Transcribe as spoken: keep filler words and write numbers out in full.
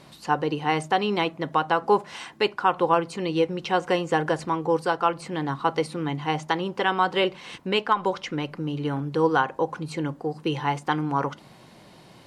Ցուցաբերի Հայաստանին այդ նպատակով պետքարտուղարությունը եւ միջազգային զարգացման գործակալությունը նախատեսում են Հայաստանին տրամադրել մեկ կόμma մեկ միլիոն դոլար օգնությունը կուղղվի Հայաստանում առողջ